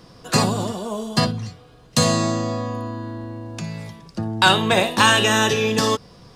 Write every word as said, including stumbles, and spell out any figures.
雨上がりの